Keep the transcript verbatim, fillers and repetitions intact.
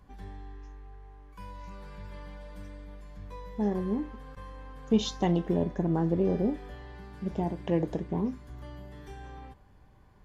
நான் ஃபிஷ் தண்ணிக்குள்ளே இருக்கிற மாதிரி ஒரு ஒரு கேரக்டர் எடுத்திருக்கேன்.